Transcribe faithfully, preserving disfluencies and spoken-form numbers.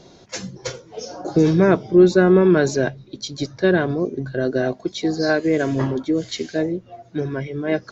Ku mpapuro zamamaza iki gitaramo bigaragara ko kizabera mu Mujyi wa Kigali mu mahema y'akarere